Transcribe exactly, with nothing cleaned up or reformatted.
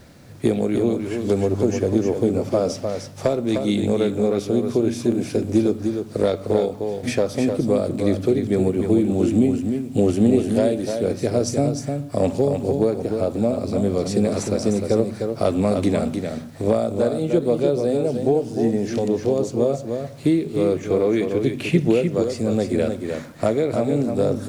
بیماری شدید رخوی نفس فربگی نورسانی فرستی دل رگ‌ها شخصانی که با گرفتاری بیماری‌های مزمن مزمن غیر صورتی هستند آنها باید که حتما از همین واکسن استرازینیکا را حتما گیرند و در اینجا بغیر از این باز نشان داده است و که چاره‌های کی باید واکسن نگیرد اگر همون در